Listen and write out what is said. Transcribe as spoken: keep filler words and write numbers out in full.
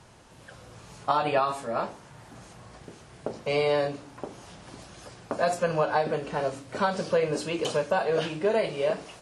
adiaphora, and that's been what I've been kind of contemplating this week, and so I thought it would be a good idea